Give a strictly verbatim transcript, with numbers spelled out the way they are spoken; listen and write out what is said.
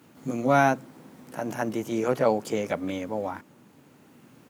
มึงว่าทันทันทีทีเขาจะโอเคกับเมย์ป่าววะ